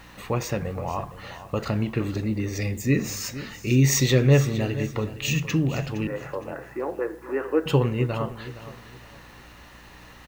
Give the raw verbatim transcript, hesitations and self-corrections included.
fois sa mémoire. Votre ami peut vous donner des indices et si jamais vous n'arrivez pas du tout à trouver l'information, vous pouvez retourner dans